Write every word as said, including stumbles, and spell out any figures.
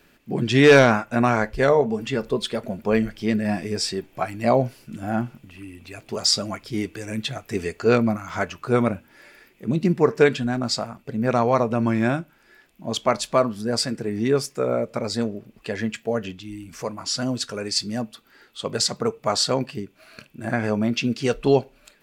Bom dia, Ana Raquel, bom dia a todos que acompanham aqui, né, esse painel, né, de, de atuação aqui perante a T V Câmara, a Rádio Câmara. É muito importante, né, nessa primeira hora da manhã, nós participarmos dessa entrevista, trazer o que a gente pode de informação, esclarecimento sobre essa preocupação que, né, realmente inquietou